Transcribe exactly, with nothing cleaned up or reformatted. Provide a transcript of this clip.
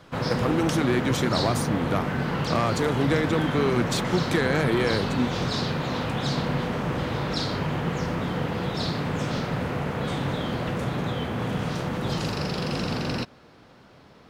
박명수 레디오쇼에 나왔습니다. 아, 제가 굉장히 좀 그 짓궂게, 예, 좀